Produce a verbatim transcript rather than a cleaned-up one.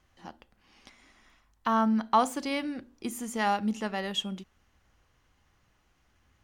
hat. Ähm, außerdem ist es ja mittlerweile schon die